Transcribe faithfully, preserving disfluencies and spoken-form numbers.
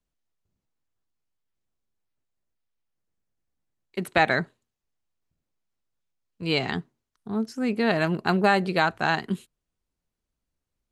It's better. Yeah. Well, it's really good. I'm I'm glad you got that.